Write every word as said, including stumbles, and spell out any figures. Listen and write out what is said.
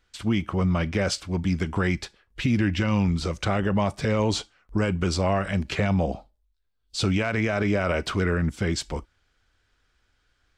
Next week, when my guest will be the great Peter Jones of Tiger Moth Tales, Red Bazaar, and Camel. So yada yada yada, Twitter and Facebook.